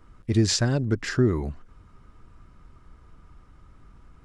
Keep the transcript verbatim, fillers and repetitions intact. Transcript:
It is sad but true.